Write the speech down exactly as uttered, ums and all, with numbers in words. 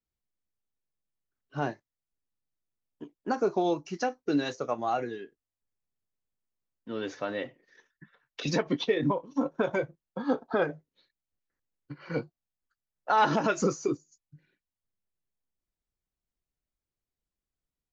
はい。なんかこう、ケチャップのやつとかもあるのですかね。ケチャップ系の。はい。ああ、そうそうそ